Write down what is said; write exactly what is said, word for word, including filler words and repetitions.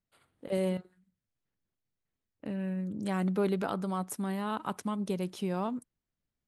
E, e, Yani böyle bir adım atmaya atmam gerekiyor.